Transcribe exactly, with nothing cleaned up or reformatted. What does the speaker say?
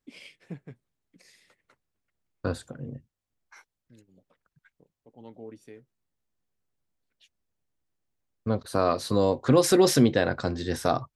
確かにね。うん、そこの合理性。なんかさ、そのクロスロスみたいな感じでさ、